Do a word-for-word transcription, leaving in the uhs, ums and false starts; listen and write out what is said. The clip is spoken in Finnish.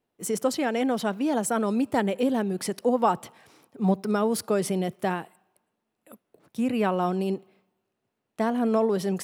Siis tosiaan en osaa vielä sanoa, mitä ne elämykset ovat, mutta mä uskoisin, että kirjalla on niin, täällähän on ollut esimerkiksi